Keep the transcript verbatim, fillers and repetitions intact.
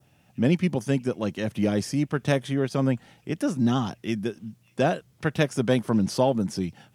Many people think that like F D I C protects you or something. It does not. It, that protects the bank from insolvency,